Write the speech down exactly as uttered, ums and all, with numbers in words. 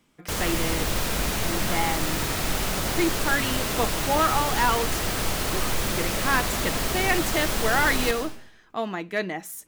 excited. And then pre-party before All Out. Getting hot. Get the fan tip. Where are you? Oh my goodness.